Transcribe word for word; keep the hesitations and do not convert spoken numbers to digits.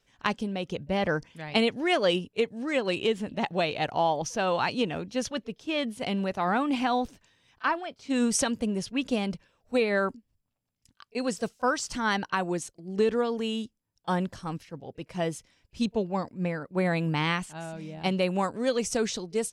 I can make it better. Right. And it really, it really isn't that way at all. So, I, you know, just with the kids and with our own health, I went to something this weekend where it was the first time I was literally uncomfortable because people weren't wearing masks oh, yeah. and they weren't really social distancing.